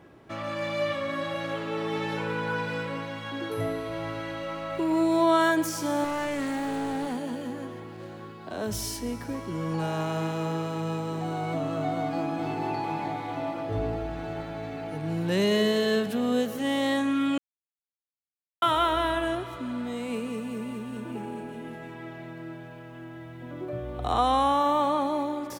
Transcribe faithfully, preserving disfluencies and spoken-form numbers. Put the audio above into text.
Once I had a secret love that lived within the heart of me. All